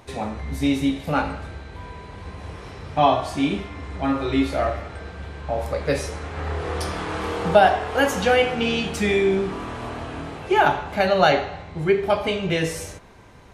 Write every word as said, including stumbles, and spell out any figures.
This one, Z Z plant. Oh, see? One of the leaves are off like this. But let's join me to, yeah, kind of like repotting this